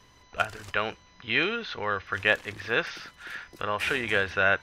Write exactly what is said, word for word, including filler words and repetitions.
either don't use or forget exists, but I'll show you guys that